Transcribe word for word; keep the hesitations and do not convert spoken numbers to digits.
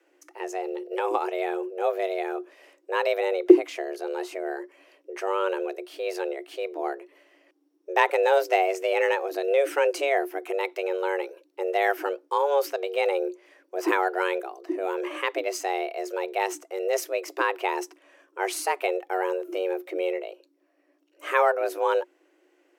as in no audio, no video, not even any pictures unless you were drawing them with the keys on your keyboard. Back in those days, the internet was a new frontier for connecting and learning, and there from almost the beginning was Howard Rheingold, who I'm happy to say is my guest in this week's podcast, our second around the theme of community. Howard was one